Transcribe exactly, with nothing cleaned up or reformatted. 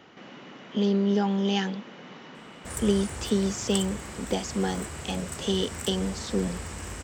Lim Yong Liang, Lee Ti Seng Desmond and Tay Eng Soon.